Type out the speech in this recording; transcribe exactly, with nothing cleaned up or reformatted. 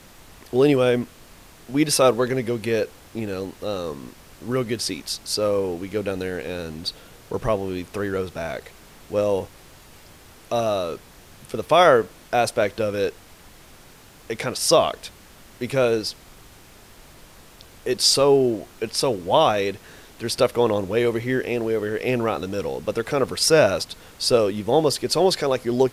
Well, anyway, we decide we're going to go get, you know, um, real good seats. So we go down there, and we're probably three rows back. Well, uh, for the fire aspect of it, it kind of sucked because it's so it's so wide. There's stuff going on way over here and way over here and right in the middle, but they're kind of recessed. So you've almost it's almost kind of like you're look